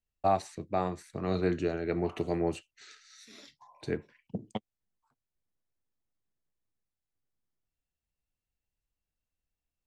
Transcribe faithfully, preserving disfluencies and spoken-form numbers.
Buff, Banff, una cosa del genere, che è molto famoso. Sì.